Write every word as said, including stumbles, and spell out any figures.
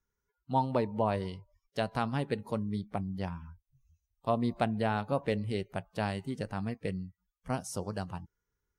มองบ่อยๆจะทำให้เป็นคนมีปัญญาพอมีปัญญาก็เป็นเหตุปัจจัยที่จะทำให้เป็นพระโสดาบัน